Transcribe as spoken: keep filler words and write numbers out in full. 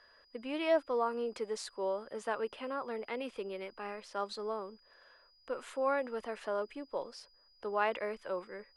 The beauty of belonging to this school is that we cannot learn anything in it by ourselves alone, but for and with our fellow pupils, the wide earth over.